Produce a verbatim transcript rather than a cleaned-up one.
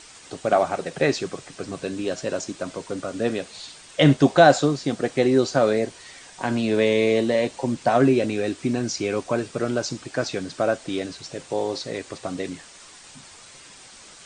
fuera a bajar de precio, porque pues no tendría a ser así tampoco en pandemia. En tu caso, siempre he querido saber a nivel eh, contable y a nivel financiero cuáles fueron las implicaciones para ti en esos tiempos eh, post pandemia.